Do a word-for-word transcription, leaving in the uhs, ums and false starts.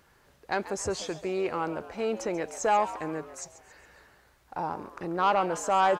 Emphasis should be on the painting itself and, it's, um, and not on the sides.